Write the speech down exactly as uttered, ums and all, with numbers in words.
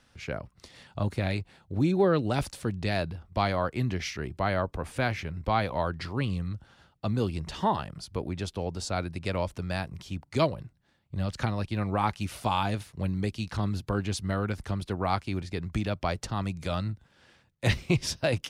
show. Okay, we were left for dead by our industry, by our profession, by our dream a million times, but we just all decided to get off the mat and keep going. You know, it's kind of like, you know, in Rocky five, when Mickey comes, Burgess Meredith comes to Rocky when he's getting beat up by Tommy Gunn. And he's like,